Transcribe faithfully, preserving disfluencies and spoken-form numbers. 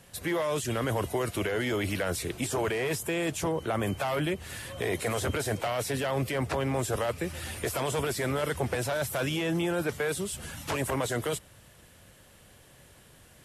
privados y una mejor cobertura de videovigilancia. Y sobre este hecho lamentable, eh, que no se presentaba hace ya un tiempo en Monserrate, estamos ofreciendo una recompensa de hasta diez millones de pesos por información que nos...